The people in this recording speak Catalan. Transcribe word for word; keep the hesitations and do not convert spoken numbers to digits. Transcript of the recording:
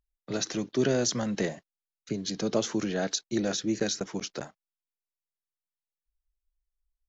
L'estructura es manté, fins i tot els forjats i les bigues de fusta.